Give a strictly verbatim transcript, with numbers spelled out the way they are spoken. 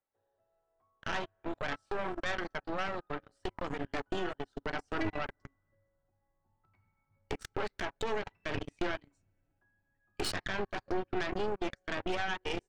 Ay, un corazón verde tatuado con los ecos de los latidos de su corazón muerto. Expuesta a todas las perdiciones, ella canta junto a una niña extraviada que es